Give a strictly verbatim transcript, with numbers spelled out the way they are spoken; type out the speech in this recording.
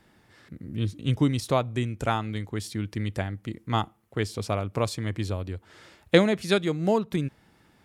in cui mi sto addentrando in questi ultimi tempi, ma questo sarà il prossimo episodio. È un episodio molto in-